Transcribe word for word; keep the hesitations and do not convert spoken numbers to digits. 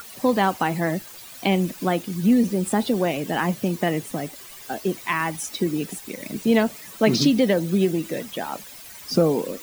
pulled out by her and like used in such a way that I think that it's like uh, it adds to the experience, you know, like mm-hmm. she did a really good job. So